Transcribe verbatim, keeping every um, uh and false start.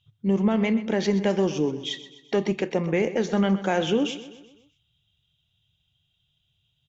Normalment presenta dos ulls, tot i que també es donen casos